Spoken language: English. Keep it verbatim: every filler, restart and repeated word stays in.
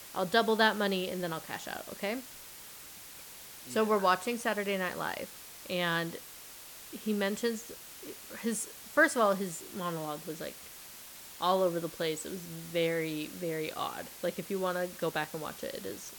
I'll double that money and then I'll cash out, okay? Yeah. So we're watching Saturday Night Live, and he mentions his, first of all, his monologue was like all over the place. It was very, very odd. Like, if you want to go back and watch it, it is